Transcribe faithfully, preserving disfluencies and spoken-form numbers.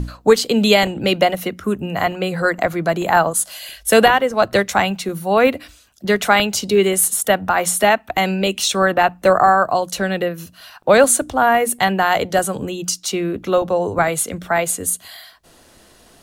which in the end may benefit Putin and may hurt everybody else. So that is what they're trying to avoid. They're trying to do this step by step and make sure that there are alternative oil supplies and that it doesn't lead to global rise in prices.